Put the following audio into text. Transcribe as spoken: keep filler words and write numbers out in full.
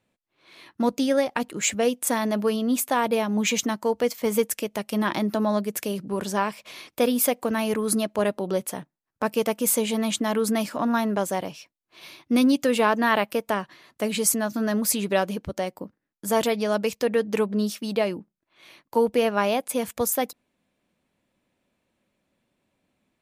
Motýly, ať už vejce nebo jiný stádia, můžeš nakoupit fyzicky taky na entomologických burzách, který se konají různě po republice. Pak je taky seženeš na různých online bazarech. Není to žádná raketa, takže si na to nemusíš brát hypotéku. Zařadila bych to do drobných výdajů. Koupě vajec je v podstatě